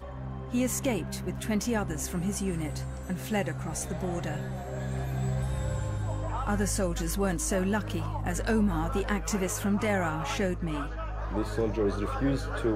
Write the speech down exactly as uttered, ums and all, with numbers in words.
He escaped with twenty others from his unit and fled across the border. Other soldiers weren't so lucky, as Omar, the activist from Deraa, showed me. These soldiers refused to